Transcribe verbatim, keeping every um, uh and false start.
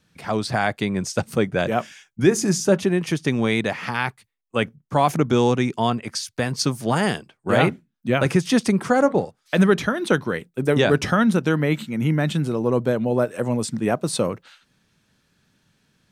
house hacking and stuff like that. Yep. This is such an interesting way to hack like profitability on expensive land, right? Yeah. yeah. Like it's just incredible. And the returns are great. Like the yeah. returns that they're making, and he mentions it a little bit, and we'll let everyone listen to the episode.